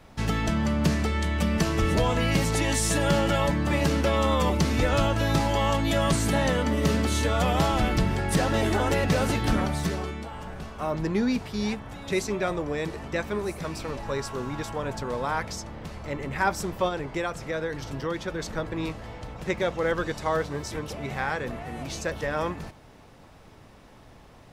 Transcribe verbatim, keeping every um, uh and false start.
One is just an open door, the other one you're standing short. Tell me, honey, does it cross your mind? Um, the new E P, Chasing Down the Wind, definitely comes from a place where we just wanted to relax and, and have some fun and get out together and just enjoy each other's company, pick up whatever guitars and instruments we had, and, and we sat down